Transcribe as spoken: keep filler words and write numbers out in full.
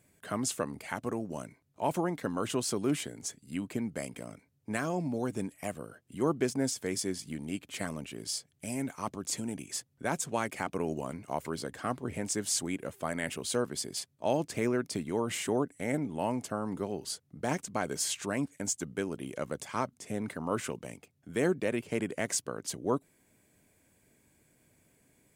comes from Capital One, offering commercial solutions you can bank on. Now more than ever, your business faces unique challenges and opportunities. That's why Capital One offers a comprehensive suite of financial services, all tailored to your short and long-term goals. Backed by the strength and stability of a top ten commercial bank, their dedicated experts work